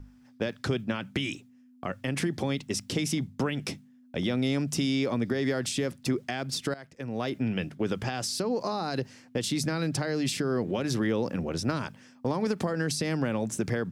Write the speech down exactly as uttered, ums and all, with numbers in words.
That could not be. Our entry point is Casey Brink, a young E M T on the graveyard shift to abstract enlightenment with a past so odd that she's not entirely sure what is real and what is not. Along with her partner, Sam Reynolds, the pair